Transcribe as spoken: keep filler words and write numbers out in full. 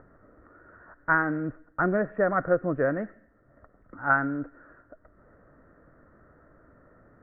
And I'm going to share my personal journey, and